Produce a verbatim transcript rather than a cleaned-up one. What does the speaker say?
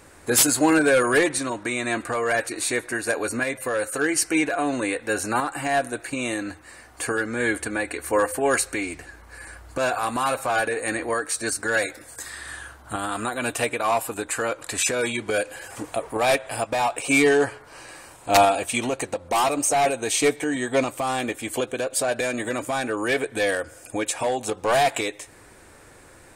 This is one of the original B and M Pro ratchet shifters that was made for a three-speed only. It does not have the pin to remove to make it for a four-speed, but I modified it and it works just great. Uh, I'm not going to take it off of the truck to show you, but right about here, uh, if you look at the bottom side of the shifter, you're going to find, if you flip it upside down, you're going to find a rivet there which holds a bracket